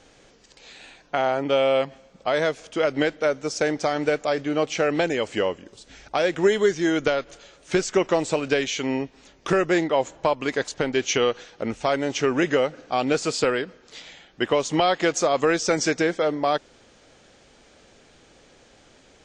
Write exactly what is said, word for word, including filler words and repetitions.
And uh, I have to admit at the same time that I do not share many of your views. I agree with you that fiscal consolidation, curbing of public expenditure and financial rigour are necessary, because markets are very sensitive and markets